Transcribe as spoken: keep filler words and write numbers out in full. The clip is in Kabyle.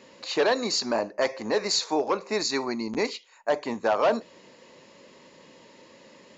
kra n yisman akken ad isfuɣel tirziwin-inek akken daɣen